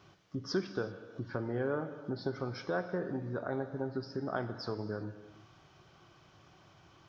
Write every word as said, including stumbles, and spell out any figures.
Die Züchter, die Vermehrer müssen schon stärker in diese Anerkennungssysteme einbezogen werden.